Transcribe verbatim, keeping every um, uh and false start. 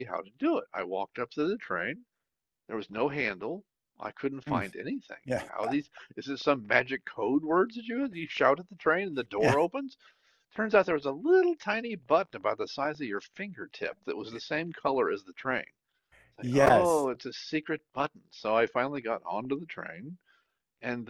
how to do it. I walked up to the train. There was no handle. I couldn't find anything. Yeah. How these? Is this some magic code words that you you shout at the train and the door yeah. opens? Turns out there was a little tiny button about the size of your fingertip that was the same color as the train. Like, yes. Oh, it's a secret button. So I finally got onto the train, and